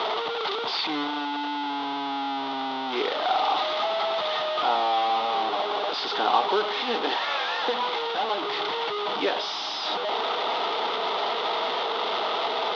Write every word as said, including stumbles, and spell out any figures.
to, yeah, uh, this is kind of awkward. I like, yes.